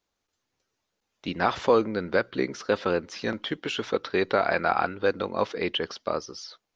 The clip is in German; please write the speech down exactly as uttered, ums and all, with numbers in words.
Die nachfolgenden Weblinks referenzieren typische Vertreter einer Anwendung auf Ajax-Basis.